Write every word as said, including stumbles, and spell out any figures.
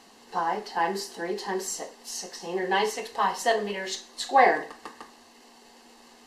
pi times three times sixteen, or ninety-six pi centimeters squared.